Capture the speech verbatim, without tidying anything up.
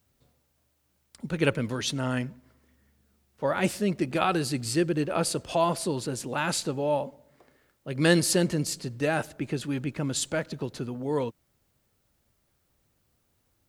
We'll pick it up in verse nine. For I think that God has exhibited us apostles as last of all, like men sentenced to death, because we have become a spectacle to the world.